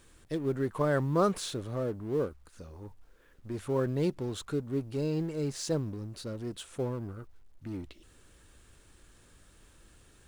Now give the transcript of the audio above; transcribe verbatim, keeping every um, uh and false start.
It would require months of hard work, though, before Naples could regain a semblance of its former beauty.